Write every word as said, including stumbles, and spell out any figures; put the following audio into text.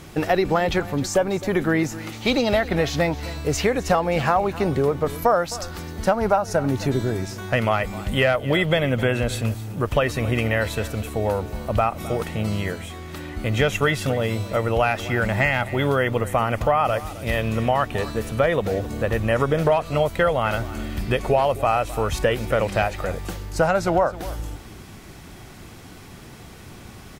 And Eddie Blanchard from seventy-two degrees Heating and Air Conditioning is here to tell me how we can do it. But first, tell me about seventy-two degrees. Hey Mike, yeah, we've been in the business in replacing heating and air systems for about fourteen years. And just recently, over the last year and a half, we were able to find a product in the market that's available that had never been brought to North Carolina that qualifies for state and federal tax credits. So how does it work?